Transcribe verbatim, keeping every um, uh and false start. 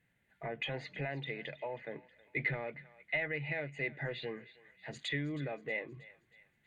are transplanted often because every healthy person has to love them.